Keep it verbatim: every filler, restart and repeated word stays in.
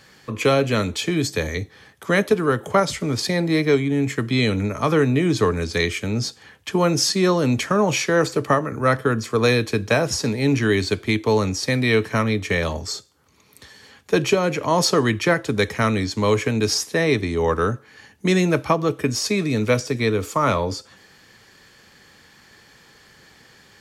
A judge on Tuesday granted a request from the San Diego Union-Tribune and other news organizations to unseal internal Sheriff's Department records related to deaths and injuries of people in San Diego County jails. The judge also rejected the county's motion to stay the order, meaning the public could see the investigative files